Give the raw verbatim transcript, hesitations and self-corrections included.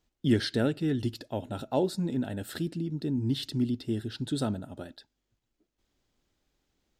Ihr Stärke liegt auch nach außen in einer friedliebenden, nicht-militärischen Zusammenarbeit.